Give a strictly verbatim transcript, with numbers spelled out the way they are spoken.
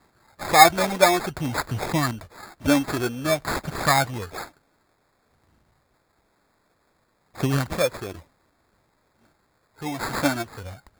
five million dollars apiece to fund them for the next five years. So we have pets ready. Who wants to sign up for that?